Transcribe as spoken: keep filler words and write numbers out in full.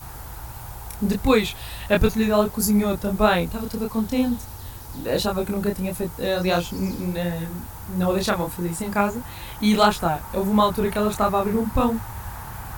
Depois, a patrulha dela cozinhou também, estava toda contente, achava que nunca tinha feito, aliás, não a deixavam fazer isso em casa, e lá está, houve uma altura que ela estava a abrir um pão,